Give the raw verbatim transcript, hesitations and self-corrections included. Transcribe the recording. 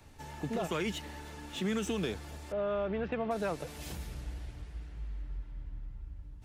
Cu plusul da. aici și minusul unde e? Uh, minusul e pe partea altă.